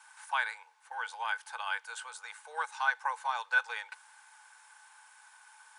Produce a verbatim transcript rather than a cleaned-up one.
fighting for his life tonight. This was the fourth high-profile deadly encounter.